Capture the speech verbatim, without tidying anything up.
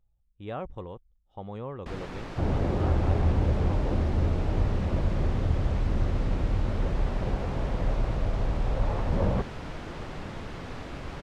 ইয়াৰ ফলত সময়ৰ লগে লগে